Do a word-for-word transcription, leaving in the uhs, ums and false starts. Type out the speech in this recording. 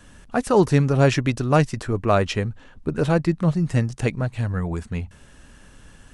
I told him that I should be delighted to oblige him, but that I did not intend to take my camera with me.